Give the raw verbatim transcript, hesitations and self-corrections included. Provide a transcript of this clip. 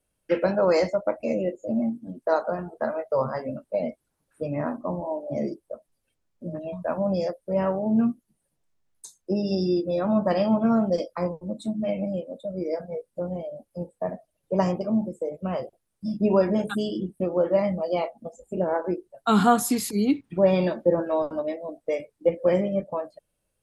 Yo cuando voy a esos parques de diversiones trato de montarme todos. Hay unos que sí me dan como miedito. En Estados Unidos fui a uno y me iba a montar en uno donde hay muchos memes y muchos videos de estos de Instagram que la gente como que se desmaya y vuelve así y se vuelve a desmayar. No sé si lo has visto. Ajá, sí, sí. Bueno, pero no, no me monté. Después dije, concha.